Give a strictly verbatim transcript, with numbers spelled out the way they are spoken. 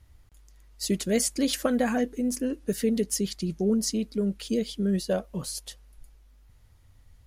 Südwestlich von der Halbinsel befindet sich die Wohnsiedlung Kirchmöser Ost.